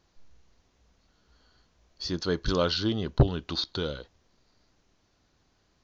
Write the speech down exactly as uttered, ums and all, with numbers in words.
все твои приложения полная туфта